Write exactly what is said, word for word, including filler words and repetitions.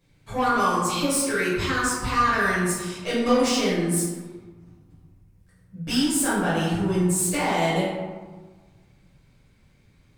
Hormones, history, past patterns, emotions. Be somebody who instead